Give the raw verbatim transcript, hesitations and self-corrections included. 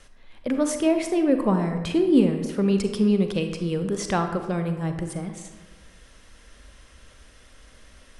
It will scarcely require two years for me to communicate to you the stock of learning I possess.